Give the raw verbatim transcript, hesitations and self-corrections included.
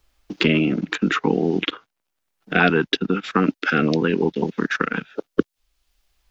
gain controlled added to the front panel labelled overdrive.